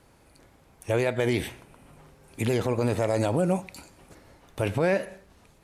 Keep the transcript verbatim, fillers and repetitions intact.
le voy a pedir. Y le dijo el conde Cerdaña, bueno, pues fue